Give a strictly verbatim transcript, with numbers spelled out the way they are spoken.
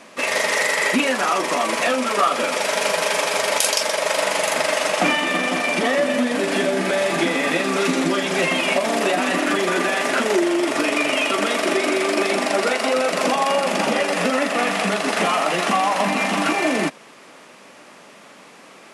Here now from El Dorado. Get with the jug man, get in the swing. All the ice cream and that cool thing. So make the evening a regular ball. Get the refreshment, start it all.